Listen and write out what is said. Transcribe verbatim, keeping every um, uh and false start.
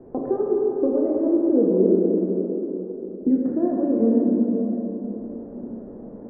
But when it comes to abuse, you're currently in